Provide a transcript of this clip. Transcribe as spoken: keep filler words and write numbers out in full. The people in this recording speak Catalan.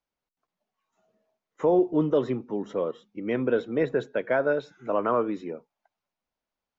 Fou un dels impulsors i membres més destacades de la Nova Visió.